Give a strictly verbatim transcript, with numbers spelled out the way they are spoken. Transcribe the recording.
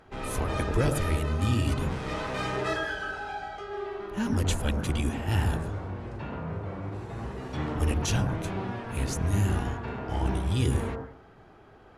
for a brother in need. How much fun could you have when a joke is now on you?